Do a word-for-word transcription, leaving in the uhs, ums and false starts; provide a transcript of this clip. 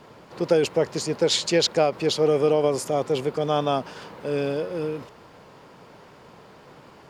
Tutaj już praktycznie też ścieżka pieszo-rowerowa została też wykonana.